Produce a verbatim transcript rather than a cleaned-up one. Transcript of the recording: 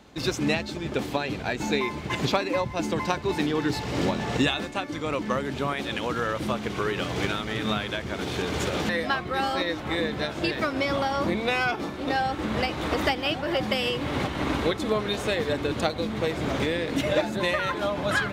It's just naturally defiant. I say, try the El Pastor tacos and he orders one. Yeah, I'm the type to go to a burger joint and order a fucking burrito. You know what I mean? Like that kind of shit. So. Hey, my I'm bro, say it's good. That's he it. from Menlo. No. No, it's that neighborhood thing. What you want me to say? That the taco place is good? Stan? What's your